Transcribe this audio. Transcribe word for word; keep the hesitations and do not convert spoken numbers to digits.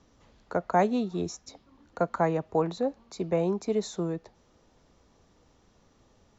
какая есть какая польза тебя интересует